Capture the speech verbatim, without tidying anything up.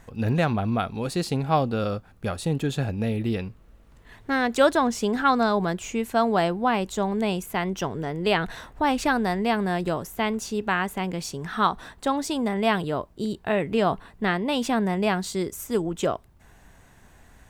能量满满，某些型号的表现就是很内敛。那九种型号呢，我们区分为外中内三种能量。外向能量呢有三七八三个型号，中性能量有一二六，那内向能量是四五九。